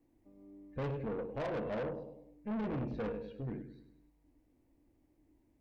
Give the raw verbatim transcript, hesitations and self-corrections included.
First drill the pilot holes and then insert the screws.